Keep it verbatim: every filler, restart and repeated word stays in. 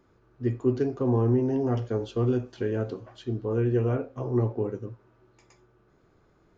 Discuten cómo Eminem alcanzó el estrellato, sin poder llegar a un acuerdo.